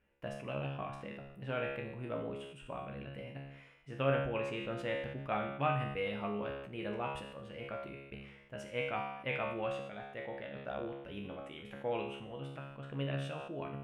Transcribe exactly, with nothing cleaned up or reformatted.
tässä tulee olemaan haasteita. Ja se on ehkä niin kuin hyvä muistutus vaan välillä tehdä. Ja se toinen puoli siitä on se, että kukaan vanhempi ei halua, että niiden lapset on se eka tyyppi, tai se eka, eka vuosi, joka lähtee kokeilemaan jotain uutta innovatiivista koulutusmuutosta, koska mitä jos se on huono?